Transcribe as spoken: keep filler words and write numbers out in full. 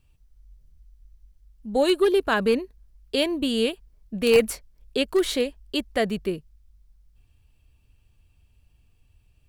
বইগুলি পাবেন NBA, there's, একুশে ইত্যাদিতে।